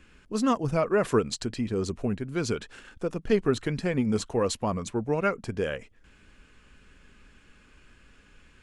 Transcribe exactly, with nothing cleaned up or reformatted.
was not without reference to Tito's appointed visit that the papers containing this correspondence were brought out today.